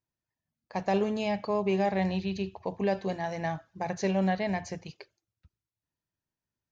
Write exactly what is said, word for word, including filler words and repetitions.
Kataluniako bigarren hiririk populatuena dena, Bartzelonaren atzetik.